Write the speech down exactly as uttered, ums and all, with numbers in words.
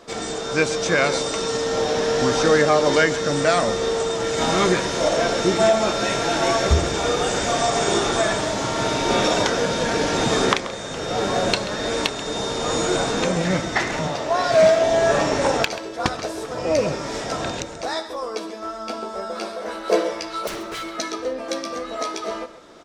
This chest will show you how the legs come down. Okay.